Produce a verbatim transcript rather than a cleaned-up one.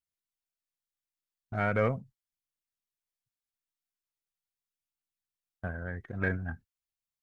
À, đúng. Trời ơi, cái lên à.